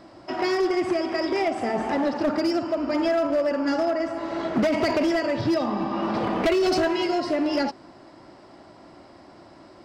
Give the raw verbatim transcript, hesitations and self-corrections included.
Alcaldes y alcaldesas, a nuestros queridos compañeros gobernadores de esta querida región, queridos amigos y amigas.